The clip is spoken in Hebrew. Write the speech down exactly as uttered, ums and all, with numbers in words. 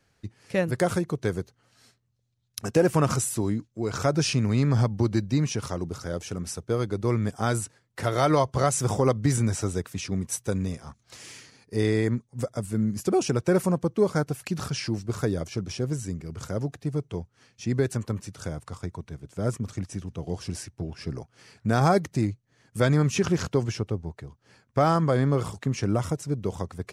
כן. וככה היא כותבת. הטלפון החסוי הוא אחד השינויים הבודדים שחלו בחייו של המספר הגדול מאז קרא לו הפרס וכל הביזנס הזה כפי שהוא מצטנע. ומסתבר שלטלפון הפתוח היה תפקיד חשוב בחייו של בשבע זינגר, בחייו וכתיבתו, שהיא בעצם תמצית חייו, ככה היא כותבת. ואז מתחיל ציטוט ארוך של סיפור שלו. נהגתי, ואני ממשיך לכתוב בשעות הבוקר. פעם בימים הרחוקים של לחץ ודוחק